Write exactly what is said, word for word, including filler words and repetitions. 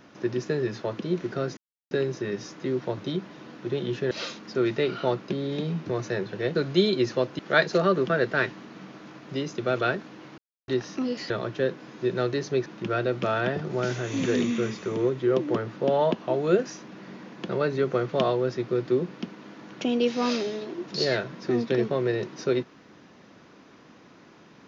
the distance is forty because distance is still forty between Yishun. So we take forty more cents, okay? So D is forty, right? So how to find the time? This divided by this. Yes. Now, Orchard, now this makes divided by one hundred equals to zero point four hours. Now what's zero point four hours equal to? twenty-four minutes. Yeah, so it's okay. twenty-four minutes. So it